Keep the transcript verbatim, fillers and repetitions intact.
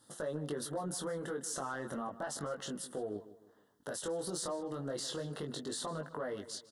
Thing gives one swing to its scythe, and our best merchants fall. Their stores are sold, and they slink into dishonoured graves.